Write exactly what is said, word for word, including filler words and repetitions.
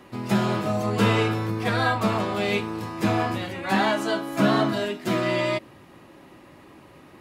Come awake, come awake, come and rise up from the grave.